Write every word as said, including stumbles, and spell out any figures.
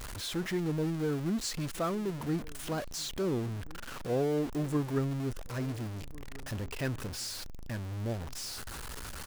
Searching among their roots, he found a great flat stone, all overgrown with ivy and acanthus and moss.